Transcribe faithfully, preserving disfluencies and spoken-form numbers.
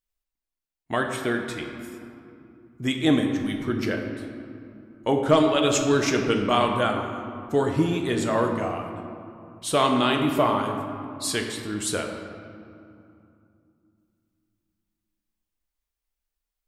March thirteenth. The image we project. O come, let us worship and bow down, for he is our God. Psalm ninety-five, six through seven.